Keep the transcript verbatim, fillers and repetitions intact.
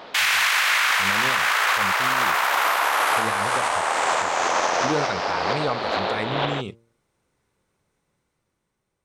ดังนั้นเนี่ยคนที่พยายามที่จะขัดเรื่องต่างๆไม่ยอมตัดสินใจนี่